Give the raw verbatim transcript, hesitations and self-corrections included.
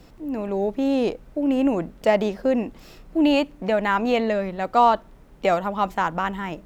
หนูรู้พี่พรุ่งนี้หนูจะดีขึ้นพรุ่งนี้เดี๋ยวน้ำเย็นเลยแล้วก็เดี๋ยวทำความสะอาดบ้านให้